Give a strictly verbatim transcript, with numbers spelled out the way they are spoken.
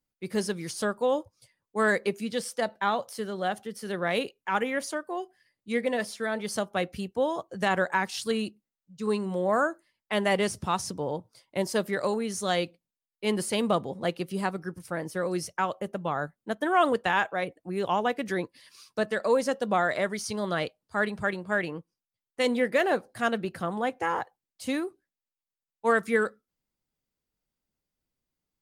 because of your circle, where if you just step out to the left or to the right out of your circle, you're going to surround yourself by people that are actually doing more, and that is possible. And so if you're always like in the same bubble, like if you have a group of friends, they're always out at the bar, nothing wrong with that, right? We all like a drink, but they're always at the bar every single night, partying, partying, partying, then you're going to kind of become like that too. Or if you're